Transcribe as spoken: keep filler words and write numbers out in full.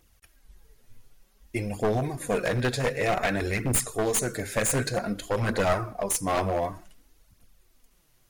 In Rom vollendete er eine lebensgroße gefesselte Andromeda aus Marmor.